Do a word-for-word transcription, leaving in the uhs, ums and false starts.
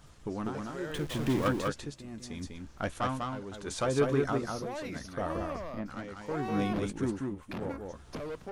But when, when I took to do artistic dancing, I found I was decidedly out of place in that crowd, and I accordingly withdrew from the floor.